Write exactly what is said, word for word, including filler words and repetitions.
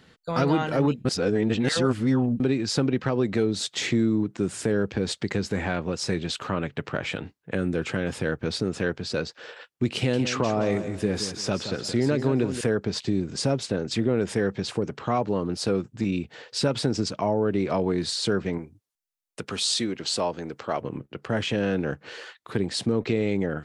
going I would, on. I would, the, I mean, somebody, somebody probably goes to the therapist because they have, let's say, just chronic depression, and they're trying a therapist, and the therapist says, we can, can try, try this, this substance. substance. So you're not so going to the therapist to do the substance, you're going to the therapist for the problem. And so the substance is already always serving the pursuit of solving the problem of depression or quitting smoking or